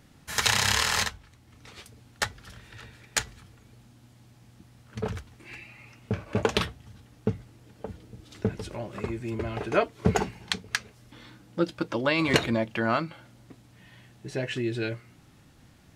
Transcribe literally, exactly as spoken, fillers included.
That's all A V mounted up. Let's put the lanyard connector on. This actually is a